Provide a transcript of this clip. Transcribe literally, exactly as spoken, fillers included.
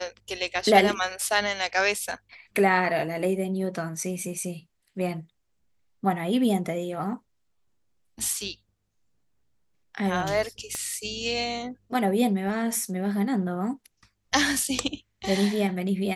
que le cayó La, la manzana en la cabeza. claro, la ley de Newton, sí, sí, sí. Bien. Bueno, ahí bien te digo. Sí, Ahí a ver vamos. qué sigue. Bueno, bien, me vas, me vas ganando, ¿no? Ah, sí. Venís bien, venís bien.